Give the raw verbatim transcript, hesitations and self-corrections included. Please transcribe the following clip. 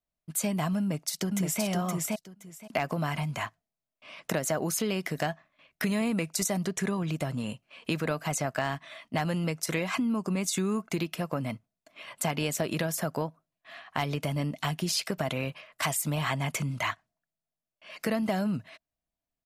제 남은 맥주도 드세요. 맥주도 드세요. 라고 말한다. 그러자 오슬레이크가 그녀의 맥주잔도 들어 올리더니 입으로 가져가 남은 맥주를 한 모금에 쭉 들이켜고는 자리에서 일어서고 알리다는 아기 시그바를 가슴에 안아든다. 그런 다음